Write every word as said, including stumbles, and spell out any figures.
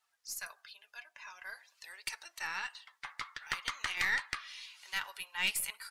So peanut butter powder, third a cup of that right in there, and that will be nice and